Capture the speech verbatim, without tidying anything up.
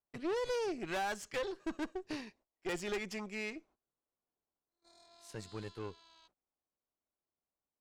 Really, rascal? कैसी लगी चिंकी? सच बोले तो